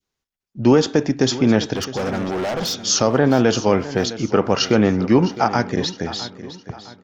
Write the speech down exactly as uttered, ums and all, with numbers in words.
Dues petites finestres quadrangulars s'obren a les golfes i proporcionen llum a aquestes.